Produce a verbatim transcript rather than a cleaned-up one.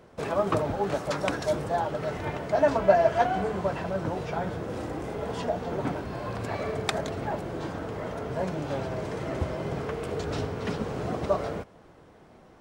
الحمام ده بقول لك كان ده على ده، فانا لما خدت منه بقى الحمام اللي هو مش عايزه مش هطلعها زي